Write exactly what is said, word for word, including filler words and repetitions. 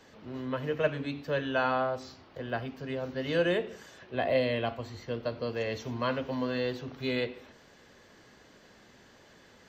Me imagino que lo habéis visto en las, en las historias anteriores, la, eh, la posición tanto de sus manos como de sus pies